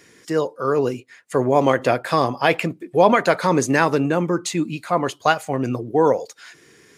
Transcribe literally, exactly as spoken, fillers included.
Still early for Walmart dot com. I can Walmart dot com is now the number two e-commerce platform in the world.